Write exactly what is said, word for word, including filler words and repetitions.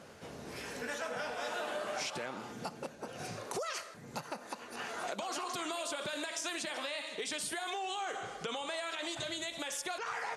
Je t'aime. Quoi? Bonjour tout le monde, je m'appelle Maxime Gervais et je suis amoureux de mon meilleur ami Dominique Mascotte.